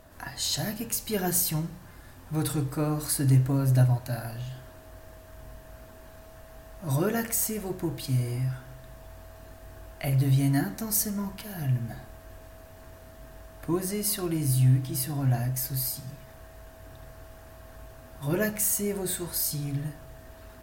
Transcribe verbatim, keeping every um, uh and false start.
À chaque expiration, votre corps se dépose davantage. Relaxez vos paupières. Elles deviennent intensément calmes. Posez sur les yeux qui se relaxent aussi. Relaxez vos sourcils